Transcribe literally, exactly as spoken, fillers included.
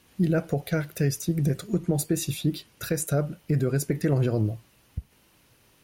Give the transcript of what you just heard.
Il a pour caractéristique d'être hautement spécifique, très stable et de respecter l'environnement.